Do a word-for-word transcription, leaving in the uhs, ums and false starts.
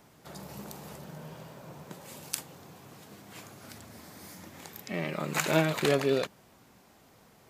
And on the back we have a